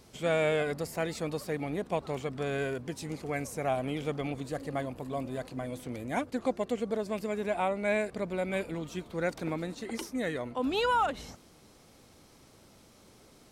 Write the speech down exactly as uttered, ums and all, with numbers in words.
Że dostali się do Sejmu nie po to, żeby być influencerami, żeby mówić, jakie mają poglądy, jakie mają sumienia, tylko po to, żeby rozwiązywać realne problemy ludzi, które w tym momencie istnieją. O miłość!